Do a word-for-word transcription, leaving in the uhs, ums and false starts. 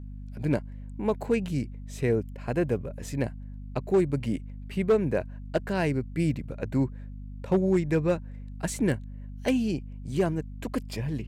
ꯑꯗꯨꯅ ꯃꯈꯣꯏꯒꯤ ꯁꯦꯜ ꯊꯥꯗꯗꯕ ꯑꯁꯤꯅ ꯑꯀꯣꯏꯕꯒꯤ ꯐꯤꯕꯝꯗ ꯑꯀꯥꯏꯕ ꯄꯤꯔꯤꯕ ꯑꯗꯨ ꯊꯧꯑꯣꯏꯗꯕ ꯑꯁꯤꯅ ꯑꯩ ꯌꯥꯝꯅ ꯇꯨꯀꯠꯆꯍꯜꯂꯤ꯫